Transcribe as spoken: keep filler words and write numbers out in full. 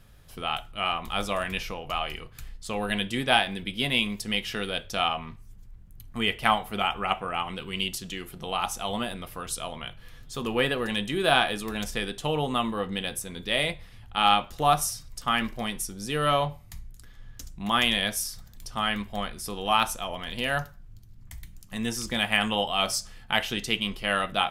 for that um, as our initial value. So we're going to do that in the beginning to make sure that um, we account for that wraparound that we need to do for the last element and the first element. So the way that we're going to do that is we're going to say the total number of minutes in a day uh, plus time points of zero minus time point, so the last element here. And this is going to handle us actually taking care of that